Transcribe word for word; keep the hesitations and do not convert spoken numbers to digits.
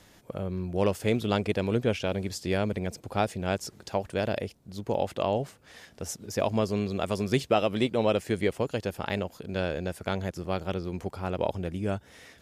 ähm, Wall of Fame, so lange geht am Olympiastadion, gibst du ja, mit den ganzen Pokalfinals taucht Werder echt super oft auf. Das ist ja auch mal so ein, so ein, einfach so ein sichtbarer Beleg nochmal dafür, wie erfolgreich der Verein auch in der, in der Vergangenheit so war, gerade so im Pokal, aber auch in der Liga.